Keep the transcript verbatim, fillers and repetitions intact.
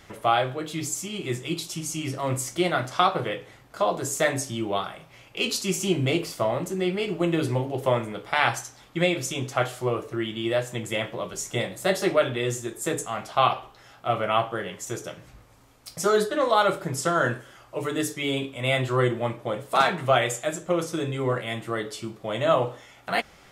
five, what you see is H T C's own skin on top of it, called the Sense U I. H T C makes phones, and they've made Windows mobile phones in the past. You may have seen TouchFlow three D, that's an example of a skin. Essentially what it is, is it sits on top of an operating system. So there's been a lot of concern over this being an Android one point five device as opposed to the newer Android two point oh. And I